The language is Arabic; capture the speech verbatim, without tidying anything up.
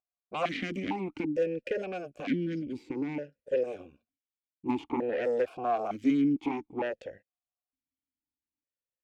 والحقيقة جدا كلمة نتأمل الصلاة كل يوم. نشكر مؤلفنا العظيم جاك واتر.